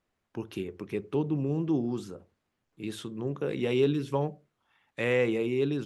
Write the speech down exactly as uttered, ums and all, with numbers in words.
Por quê? Porque todo mundo usa. Isso nunca e aí eles vão é, e aí eles